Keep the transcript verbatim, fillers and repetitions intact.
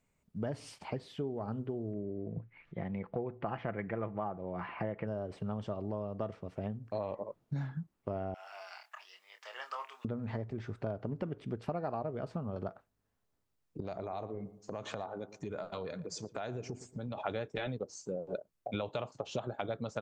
بس تحسه عنده يعني قوة عشر رجالة في بعض، هو حاجة كده بسم الله ما شاء الله ضرفة، فاهم؟ اه. ف يعني تقريبا ده برضه من ضمن الحاجات اللي شفتها. طب انت بت- بتتفرج على العربي اصلا ولا لا؟ لا العربي ما بتفرجش على حاجات كتير قوي يعني، بس كنت عايز اشوف منه حاجات يعني، بس آه، لو تعرف ترشح لي حاجات مثلا